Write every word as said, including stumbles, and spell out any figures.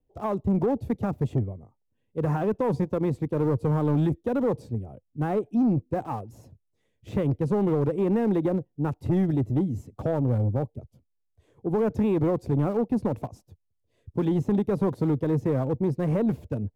allting gott för kaffetjuvarna? Är det här ett avsnitt av misslyckade brott som handlar om lyckade brottslingar? Nej, inte alls. Schenkers område är nämligen naturligtvis kameraövervakat. Och våra tre brottslingar åker snart fast. Polisen lyckas också lokalisera åtminstone hälften